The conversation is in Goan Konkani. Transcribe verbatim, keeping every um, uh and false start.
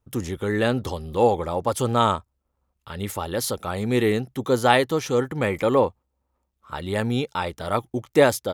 तुजेकडल्यान धंदो होगडावपाचो ना आनी फाल्यां सकाळींमेरेन तुका जाय तो शर्ट मेळटलो. हालीं आमी आयताराक उकते आसतात.